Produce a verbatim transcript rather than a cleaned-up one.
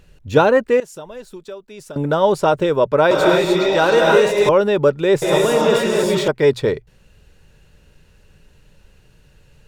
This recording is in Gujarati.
જ્યારે તે સમય સૂચવતી સંજ્ઞાઓ સાથે વપરાય છે ત્યારે તે સ્થળને બદલે સમયને સૂચવી શકે છે.